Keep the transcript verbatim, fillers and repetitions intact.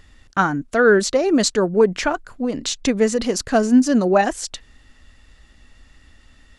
On Thursday, Mister Woodchuck went to visit his cousins in the West.